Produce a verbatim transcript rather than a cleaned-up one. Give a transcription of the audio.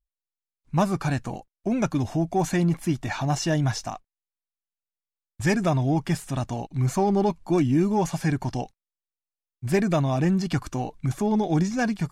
まず彼と音楽の方向性について話し合いました。ゼルダのオーケストラと無双のロックを融合させること。ゼルダのアレンジ曲と無双のオリジナル曲